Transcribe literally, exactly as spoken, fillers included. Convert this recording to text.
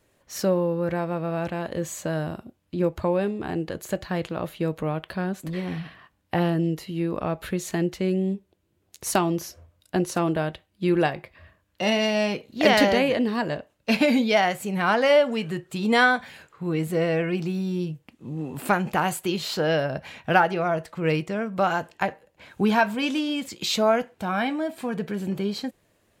So Ravavara is uh, your poem, and it's the title of your broadcast. Yeah. And you are presenting sounds and sound art you like. Uh, yeah. And today in Halle. Yes, in Halle with Tina, who is a really fantastic uh, radio art curator. But I, we have really short time for the presentation.